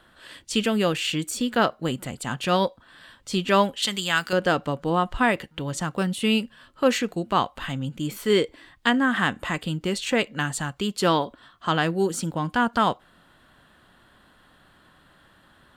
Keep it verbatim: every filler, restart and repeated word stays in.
其中有十七个位在加州。其中圣地亚哥的 Balboa Park 夺下冠军，赫氏古堡排名第四，安纳罕 Packing District 拿下第九，好莱坞星光大道